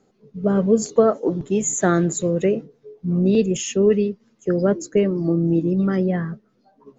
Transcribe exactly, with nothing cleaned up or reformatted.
babuzwa ubwisanzure n'iri shuri ryubatswe mu mirima yabo